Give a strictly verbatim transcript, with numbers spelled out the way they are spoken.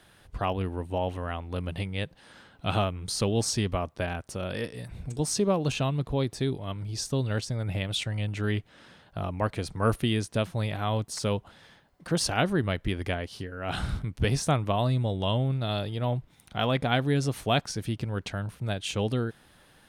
probably revolve around limiting it. Um, so we'll see about that. Uh, it, we'll see about LeSean McCoy too. Um, he's still nursing the hamstring injury. Uh, Marcus Murphy is definitely out. So Chris Ivory might be the guy here. Uh, based on volume alone, uh, you know, I like Ivory as a flex if he can return from that shoulder.